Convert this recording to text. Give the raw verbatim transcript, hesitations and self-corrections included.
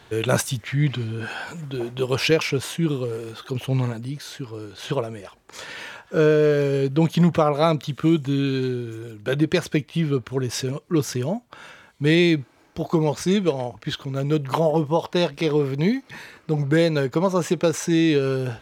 heu, l'institut de de de recherche sur, heu, comme son nom l'indique, sur, heu, sur la mer. Heu, donc il nous parlera un petit peu de, bah, des perspectives pour l'essé l'océan. Mais pour commencer, ben, puisqu'on a notre grand reporter qui est revenu, donc Ben, comment ça s'est passé, heu,